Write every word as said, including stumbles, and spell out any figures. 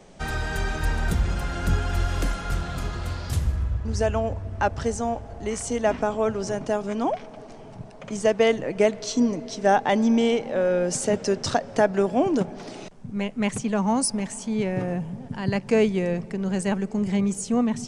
Nous allons à présent laisser la parole aux intervenants. Isabelle Galkin qui va animer euh, cette table ronde. Merci Laurence, merci euh, à l'accueil euh, que nous réserve le Congrès Mission. Merci